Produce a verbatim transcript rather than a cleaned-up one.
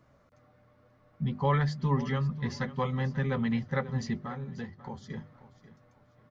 Nicola Sturgeon es actualmente la ministra principal de Escocia.